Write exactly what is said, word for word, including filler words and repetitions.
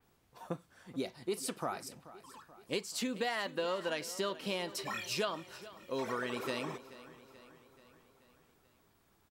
Yeah, it's surprising. It's too bad, though, that I still can't jump over anything.